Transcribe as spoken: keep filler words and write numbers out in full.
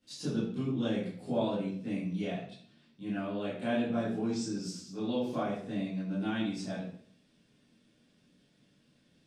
to the bootleg quality thing yet. You know, like Guided by Voices, the lo-fi thing in the nineties had